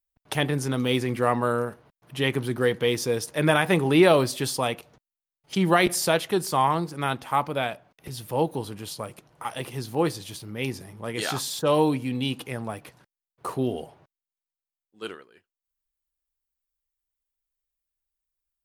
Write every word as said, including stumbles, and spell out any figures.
Kenton's an amazing drummer. Jacob's a great bassist. And then I think Leo is just like, he writes such good songs. And on top of that, his vocals are just like, like his voice is just amazing. Like it's yeah. just so unique and like cool. Literally.